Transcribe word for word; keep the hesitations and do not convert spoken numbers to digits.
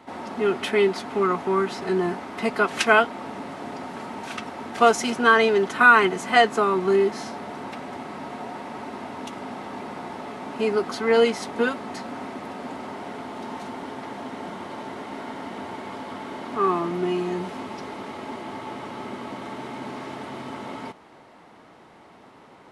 You don't transport a horse in a pickup truck. Plus, he's not even tied. His head's all loose. He looks really spooked. Oh, man.